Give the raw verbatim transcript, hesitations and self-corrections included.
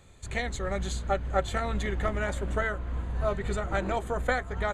cancer, and I just I, I challenge you to come and ask for prayer uh, because I, I know for a fact that God